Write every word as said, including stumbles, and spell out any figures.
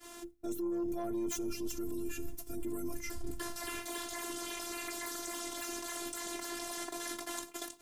as the Royal Party of Socialist Revolution. Thank you very much.